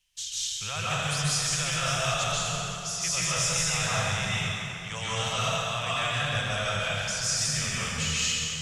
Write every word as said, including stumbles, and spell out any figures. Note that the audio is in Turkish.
Radyomuz biraz daha Sivas'a seyahatini yolda ailelerle beraber sizi dinliyormuş.